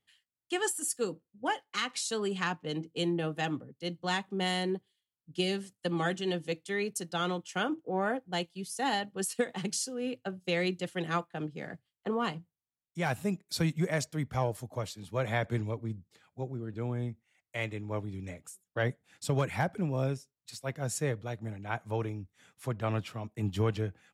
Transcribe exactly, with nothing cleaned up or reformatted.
Give us the scoop. What actually happened in November? Did Black men give the margin of victory to Donald Trump? Or, like you said, was there actually a very different outcome here? And why? Yeah, I think, so you asked three powerful questions. What happened, what we what we were doing, and then what we do next, right? So what happened was, just like I said, Black men are not voting for Donald Trump in Georgia.